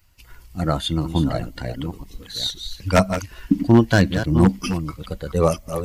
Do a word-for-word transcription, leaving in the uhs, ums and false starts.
表すのが本来のタイトルのことですが、このタイトルの方では、